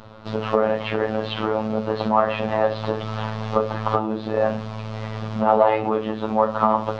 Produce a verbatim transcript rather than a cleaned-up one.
The furniture in this room that this Martian has to put the clues in. My language is a more complicated